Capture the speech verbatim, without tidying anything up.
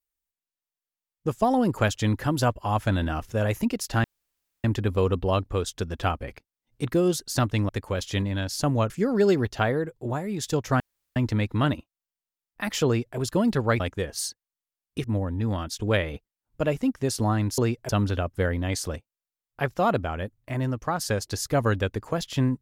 The following question comes up often enough that I think it's time to devote a blog post to the topic. It goes something like the question in a somewhat, if you're really retired, why are you still trying to make money? Actually, I was going to write like this, in a more nuanced way, but I think this line sums it up very nicely. I've thought about it, and in the process discovered that the question